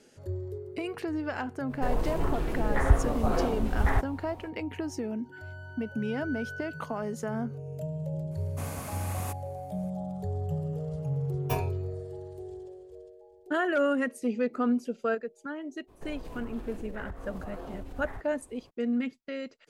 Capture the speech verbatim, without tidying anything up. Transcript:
Inklusive Achtsamkeit, der Podcast zu den Themen Achtsamkeit und Inklusion. Mit mir, Mechthild Kreuser. Hallo, herzlich willkommen zu Folge zweiundsiebzig von Inklusive Achtsamkeit, der Podcast. Ich bin Mechthild